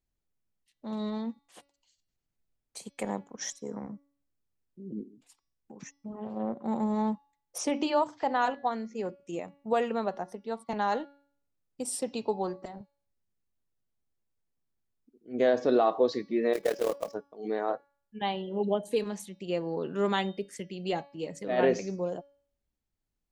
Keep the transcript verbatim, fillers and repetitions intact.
ठीक है, मैं पूछती हूँ पूछती हूँ सिटी ऑफ कनाल कौन सी होती है वर्ल्ड में? बता, सिटी ऑफ कनाल किस सिटी को बोलते हैं? गैस तो लाखों सिटीज हैं, कैसे बता सकता हूँ मैं यार। नहीं, वो बहुत फेमस सिटी है, वो रोमांटिक सिटी भी आती है, ऐसे पेरिस। रोमांटिक ही बोला जाता